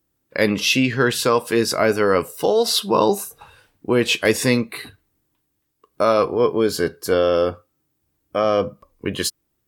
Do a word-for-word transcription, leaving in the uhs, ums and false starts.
and she herself is either of false wealth, which I think, uh, what was it? Uh, uh, we just